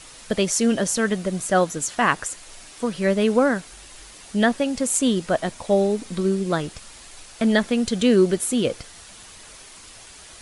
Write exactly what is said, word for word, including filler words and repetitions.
but they soon asserted themselves as facts, for here they were. Nothing to see but a cold blue light, and nothing to do but see it.